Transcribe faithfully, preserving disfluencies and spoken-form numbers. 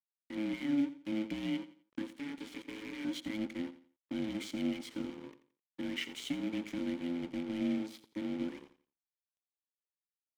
I should soon be coming in with the wheels.